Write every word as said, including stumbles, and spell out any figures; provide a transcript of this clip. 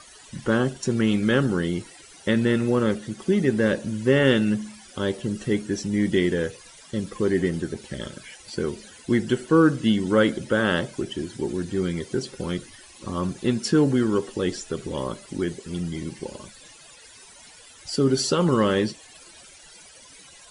back to main memory, and then when I've completed that, then I can take this new data and put it into the cache. So we've deferred the write back, which is what we're doing at this point, um, until we replace the block with a new block. So to summarize,